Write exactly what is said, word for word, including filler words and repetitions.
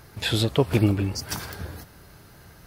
Все затоплено, блин.